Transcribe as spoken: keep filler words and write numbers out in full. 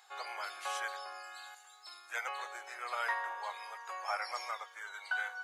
മനുഷ്യരും ജനപ്രതിനിധികളായിട്ട് വന്നിട്ട് ഭരണം നടത്തിയതിന്റെ